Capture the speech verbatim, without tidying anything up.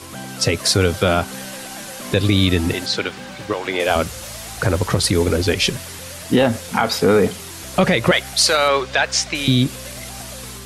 take sort of uh, the lead in, in sort of rolling it out kind of across the organization? Yeah, absolutely. Okay, great. So that's the